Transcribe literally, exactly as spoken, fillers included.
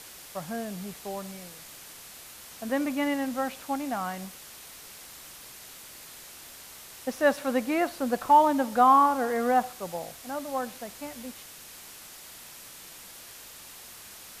for whom he foreknew. And then beginning in verse twenty-nine, it says, for the gifts of the calling of God are irrevocable. In other words, they can't be changed.